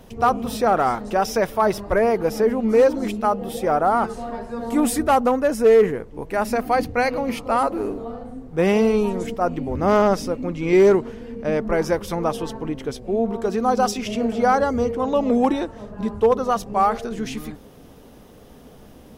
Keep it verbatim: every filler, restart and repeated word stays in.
Estado do Ceará, que a Cefaz prega, seja o mesmo Estado do Ceará que o cidadão deseja, porque a Cefaz prega um Estado bem, um Estado de bonança, com dinheiro é, para a execução das suas políticas públicas, e nós assistimos diariamente uma lamúria de todas as pastas justificando